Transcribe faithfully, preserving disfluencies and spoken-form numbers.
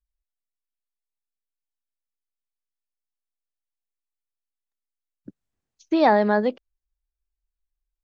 Sí, además de